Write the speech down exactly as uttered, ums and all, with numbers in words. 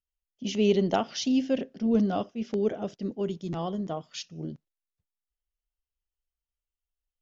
Die schweren Dachschiefer ruhen nach wie vor auf dem originalen Dachstuhl.